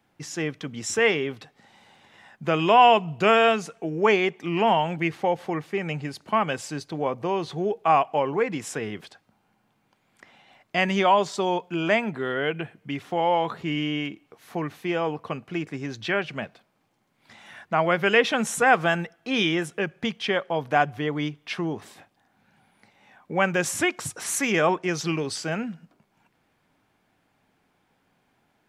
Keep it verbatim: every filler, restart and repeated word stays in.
saved to be saved, the Lord does wait long before fulfilling his promises toward those who are already saved. And he also lingered before he fulfilled completely his judgment. Now, Revelation seven is a picture of that very truth. When the sixth seal is loosened,